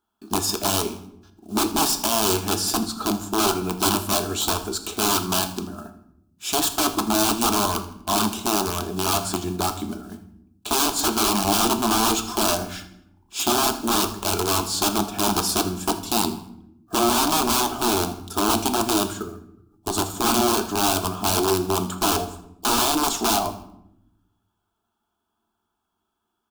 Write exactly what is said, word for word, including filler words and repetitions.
This A. Witness A has since come forward and identified herself as Karen McNamara. She spoke with Maggie R on camera in the Oxygen documentary. Karen said that on the morning of Manora's crash, she left work at around seven ten to seven fifteen. Her normal ride home to Lincoln, New Hampshire was a forty-minute drive on Highway one twelve. On this route,